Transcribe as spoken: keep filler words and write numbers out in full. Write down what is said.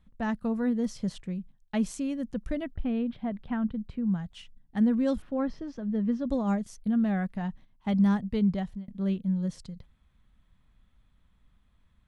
back over this history, I see that the printed page had counted too much, and the real forces of the visible arts in America had not been definitely enlisted.